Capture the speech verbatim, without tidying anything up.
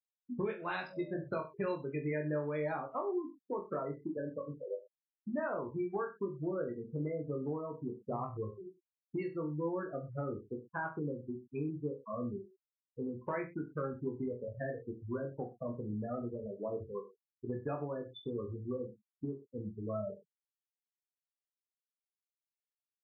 who at last gets himself killed because he had no way out. Oh, poor Christ, he got himself killed. No, he works with wood and commands the loyalty of stockholders. He is the Lord of hosts, the captain of the angel army. And when Christ returns, he will be at the head of his dreadful company, mounted on a white horse, with a double-edged sword, who wields spit and blood.